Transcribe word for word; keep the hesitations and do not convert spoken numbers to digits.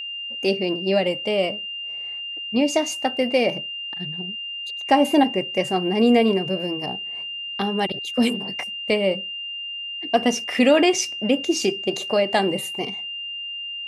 っていうふうに言われて、入社したてで、あの、聞き返せなくって、その何々の部分があんまり聞こえなくって、私、黒歴史歴史って聞こえたんですね。